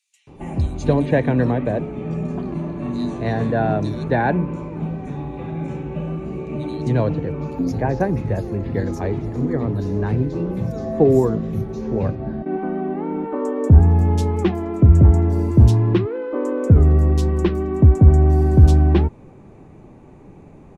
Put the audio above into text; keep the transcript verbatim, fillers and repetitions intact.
Don't check under my bed. And um, Dad, you know what to do. Guys, I'm deathly scared of heights, and we are on the ninety-fourth floor.